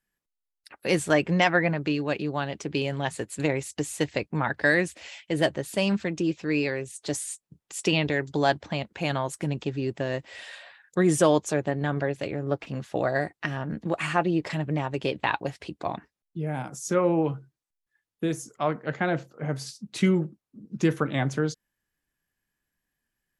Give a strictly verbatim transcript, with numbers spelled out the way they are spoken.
is like never going to be what you want it to be unless it's very specific markers. Is that the same for D three, or is just standard blood plant panels going to give you the results or the numbers that you're looking for? Um, how do you kind of navigate that with people? Yeah. So this, I'll, I kind of have two different answers.